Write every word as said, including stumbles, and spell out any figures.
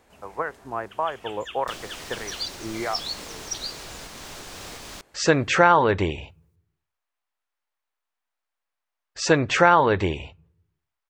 Where's my Bible orchestra? Ja. Centrality. Centrality.